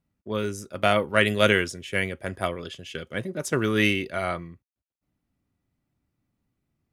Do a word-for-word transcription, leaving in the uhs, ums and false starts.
was about writing letters and sharing a pen pal relationship. I think that's a really, um